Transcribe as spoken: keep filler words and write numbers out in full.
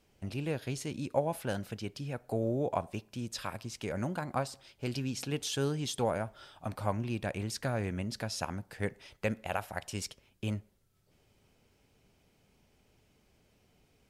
en lille ridse i overfladen, fordi de her gode og vigtige, tragiske, og nogle gange også heldigvis lidt søde historier om kongelige, der elsker øh, mennesker samme køn, dem er der faktisk en